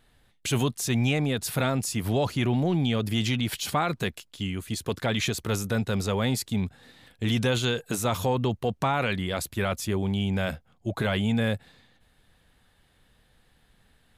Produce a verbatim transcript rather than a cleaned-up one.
Przywódcy Niemiec, Francji, Włoch i Rumunii odwiedzili w czwartek Kijów i spotkali się z prezydentem Zełenskim. Liderzy Zachodu poparli aspiracje unijne Ukrainy.